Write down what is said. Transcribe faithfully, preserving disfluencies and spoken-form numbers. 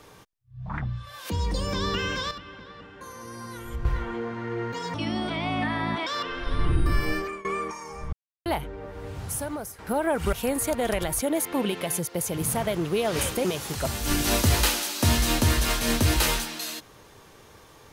Hola, somos Horror Bro, agencia de relaciones públicas especializada en real estate México.